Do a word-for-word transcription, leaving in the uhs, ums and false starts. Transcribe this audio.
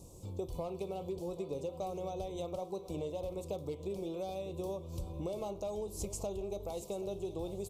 जो front camera भी बहुत ही गजब का होने वाला है। यहाँ पर आपको तीन हज़ार एम एच का बैटरी मिल रहा है, जो मैं मानता हूँ सिक्स थाउजेंड के प्राइस के अंदर जो दो जी बी